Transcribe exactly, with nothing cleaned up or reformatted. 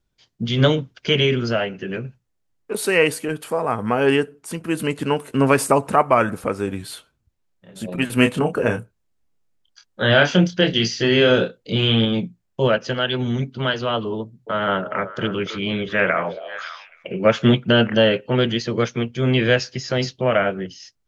de não querer usar, entendeu? Eu sei, é isso que eu ia te falar. A maioria simplesmente não, não vai se dar o trabalho de fazer isso. Simplesmente não quer. É, eu acho um desperdício. Seria em, pô, adicionaria muito mais valor à, à trilogia em geral. Eu gosto muito da, da- como eu disse, eu gosto muito de universos que são exploráveis.